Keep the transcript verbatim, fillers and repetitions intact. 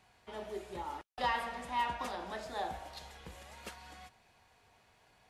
Up with y'all. You guys just have fun. Much love.